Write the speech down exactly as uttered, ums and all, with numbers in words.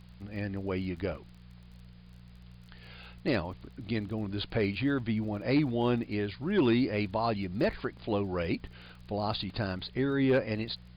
and away you go. Now, again, going to this page here, V one A one is really a volumetric flow rate, velocity times area, and it's